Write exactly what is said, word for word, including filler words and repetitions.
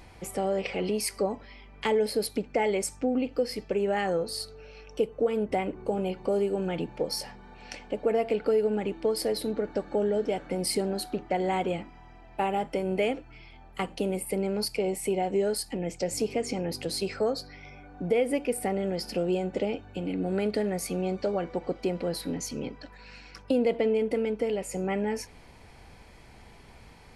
Estado de Jalisco a los hospitales públicos y privados que cuentan con el Código Mariposa. Recuerda que el Código Mariposa es un protocolo de atención hospitalaria para atender a quienes tenemos que decir adiós a nuestras hijas y a nuestros hijos desde que están en nuestro vientre, en el momento del nacimiento o al poco tiempo de su nacimiento, independientemente de las semanas